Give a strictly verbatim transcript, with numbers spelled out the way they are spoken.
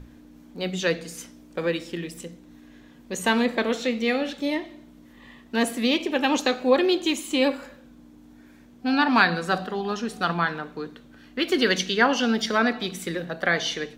Не обижайтесь, поварихи Люси. Вы самые хорошие девушки на свете, потому что кормите всех. Ну, нормально, завтра уложусь, нормально будет. Видите, девочки, я уже начала на пиксель отращивать.